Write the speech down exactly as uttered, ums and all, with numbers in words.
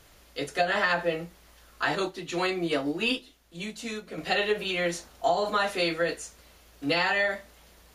It's gonna happen. I hope to join the elite YouTube competitive eaters, all of my favorites, Natter,